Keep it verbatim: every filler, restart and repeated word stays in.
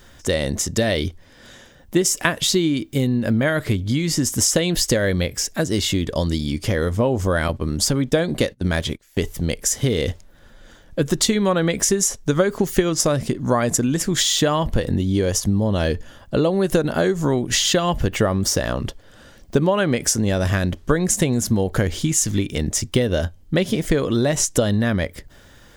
day in to day. This actually in America uses the same stereo mix as issued on the U K Revolver album, so we don't get the magic fifth mix here. Of the two mono mixes, the vocal feels like it rides a little sharper in the U S mono, along with an overall sharper drum sound. The mono mix, on the other hand, brings things more cohesively in together, making it feel less dynamic.